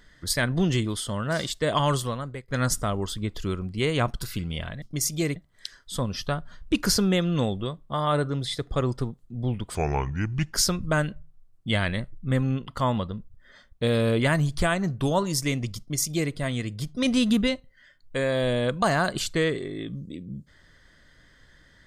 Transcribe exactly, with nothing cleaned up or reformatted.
Yani bunca yıl sonra işte arzulanan, beklenen Star Wars'u getiriyorum diye yaptı filmi yani. Mesi gerek. Sonuçta bir kısım memnun oldu. Aa, aradığımız işte parıltı bulduk falan diye. Bir kısım ben yani memnun kalmadım. Ee, yani hikayenin doğal izleyinde gitmesi gereken yere gitmediği gibi e, bayağı işte